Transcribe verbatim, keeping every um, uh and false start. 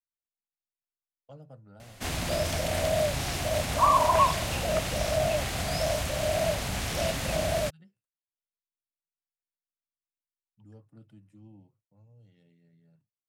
Oh, delapan belas. Tadi dua puluh tujuh. Oh iya iya iya.